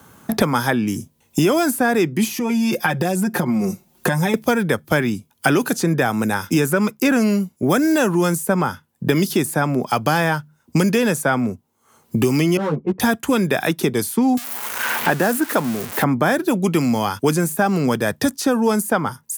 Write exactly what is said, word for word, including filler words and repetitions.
ta muhalli. Yawan sare bishiyoyi a dazukanmu kan haifar da fari a lokacin damuna, ya zama irin wannan ruwan sama da muke samu a baya mun daina samu, domin yawan itatuwan da ake da su a dazukanmu kan bayar da gudunmawa wajen samun wadataccen ruwan sama.